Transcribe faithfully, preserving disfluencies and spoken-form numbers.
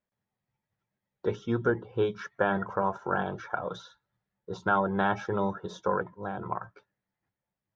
The Hubert H. Bancroft Ranch House is now a National Historic Landmark.